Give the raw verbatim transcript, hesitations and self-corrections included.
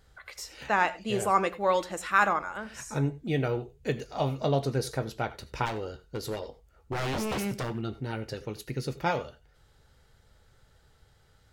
that the yeah. Islamic world has had on us. And, you know, it, a, a lot of this comes back to power as well. Why is mm. this the dominant narrative? Well, it's because of power.